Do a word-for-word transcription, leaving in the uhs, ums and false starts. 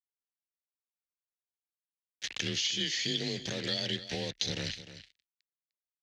включи фильмы про гарри поттера